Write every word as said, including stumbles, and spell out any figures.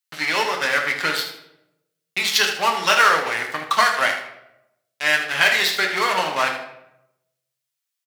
Viola there because he's just one letter away from Cartwright. And how do you spend your whole life?